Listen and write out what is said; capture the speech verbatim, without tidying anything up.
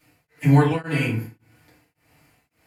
And we're learning